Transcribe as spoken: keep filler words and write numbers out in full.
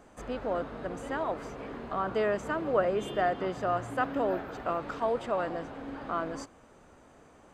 People themselves, uh, there are some ways that there's a subtle uh, cultural and uh,